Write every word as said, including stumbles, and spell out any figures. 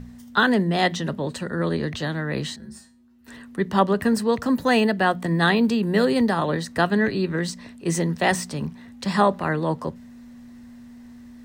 unimaginable to earlier generations. Republicans will complain about the ninety million dollars Governor Evers is investing to help our local